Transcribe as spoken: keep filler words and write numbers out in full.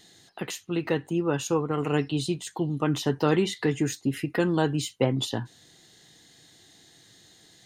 Explicativa sobre els requisits compensatoris que justifiquen la dispensa.